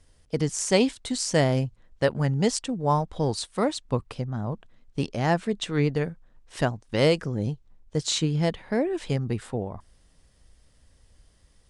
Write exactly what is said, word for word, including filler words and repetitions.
It is safe to say that when Mister Walpole's first book came out, the average reader felt vaguely that she had heard of him before.